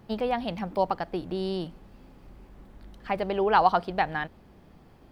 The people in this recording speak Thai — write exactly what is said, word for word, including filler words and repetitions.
นี่ก็ยังเห็นทำตัวปกติดีใครจะไปรู้ล่ะว่าเขาคิดแบบนั้น